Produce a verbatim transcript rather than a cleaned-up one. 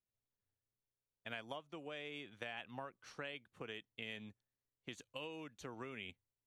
And I love the way that Mark Craig put it in his ode to Rooney